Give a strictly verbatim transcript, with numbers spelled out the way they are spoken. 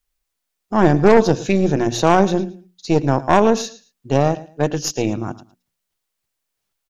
Nei in bult of fiven en seizen stiet no alles dêr wêr't it stean moat.